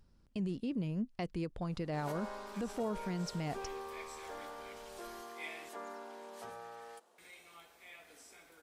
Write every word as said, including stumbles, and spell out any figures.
In the evening, at the appointed hour, the four friends met.